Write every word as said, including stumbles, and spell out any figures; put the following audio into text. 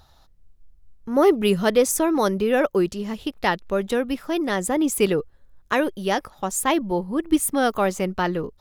মই বৃহদেশ্বৰ মন্দিৰৰ ঐতিহাসিক তাৎপৰ্য্যৰ বিষয়ে নাজানিছিলো আৰু ইয়াক সঁচাই বহুত বিস্ময়কৰ যেন পালোঁ।